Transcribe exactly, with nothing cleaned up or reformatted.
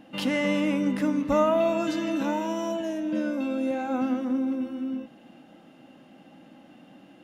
King composing hallelujah.